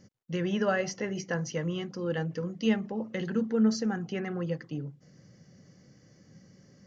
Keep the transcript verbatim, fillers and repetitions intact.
Debido a este distanciamiento durante un tiempo, el grupo no se mantiene muy activo.